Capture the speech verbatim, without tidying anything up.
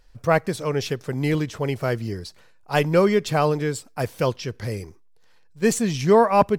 Practice ownership for nearly twenty-five years. I know your challenges. I felt your pain. This is your opportunity